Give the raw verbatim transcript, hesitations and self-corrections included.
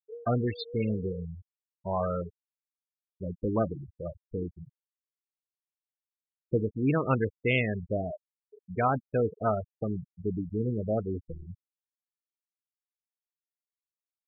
understanding our like beloved God chosen. Because if we don't understand that God chose us from the beginning of everything,